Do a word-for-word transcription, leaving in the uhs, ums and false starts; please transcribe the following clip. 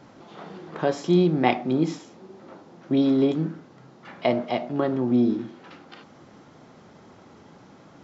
Percy Mcneice Wee Lin and Edmund Wee